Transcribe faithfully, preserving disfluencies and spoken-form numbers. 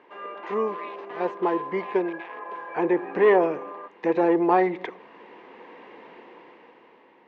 truth as my beacon and a prayer that I might